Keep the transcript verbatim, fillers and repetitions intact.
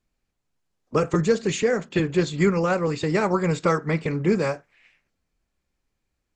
But for just a sheriff to just unilaterally say, yeah, we're going to start making them do that,